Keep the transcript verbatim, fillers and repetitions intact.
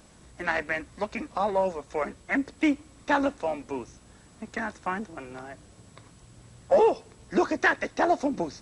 and I've been looking all over for an empty telephone booth. I can't find one. I... Oh, look at that, the telephone booth.